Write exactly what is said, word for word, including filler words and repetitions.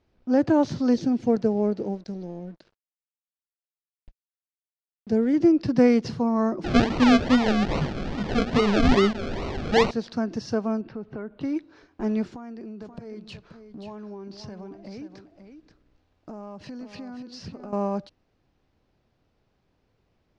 Let us listen for the word of the Lord. The reading today is for Philippians verses twenty-seven to thirty, and you find in the page eleven seventy-eight. Uh, Philippians uh,